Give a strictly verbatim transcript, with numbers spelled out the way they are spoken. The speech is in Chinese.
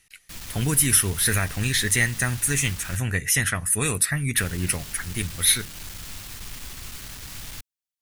同步技术是在同一时间将资讯传送给线上所有参与者的一种传递模式。